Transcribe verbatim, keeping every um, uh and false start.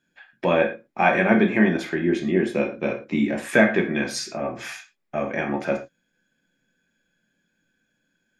But I, and I've been hearing this for years and years, that that the effectiveness of of animal testing